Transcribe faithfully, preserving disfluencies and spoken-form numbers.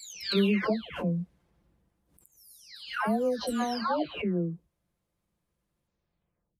Do you get me? I open my heart to you.